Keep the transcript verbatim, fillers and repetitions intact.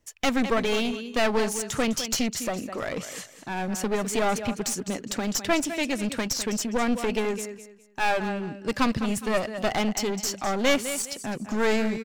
everybody, there was twenty-two percent growth. Um, so we obviously asked people to submit the twenty twenty figures and twenty twenty-one figures. Um, the companies that, that entered our list uh, grew